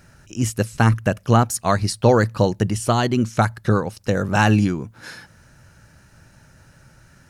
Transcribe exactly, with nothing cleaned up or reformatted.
Is the fact that clubs are historical the deciding factor of their value?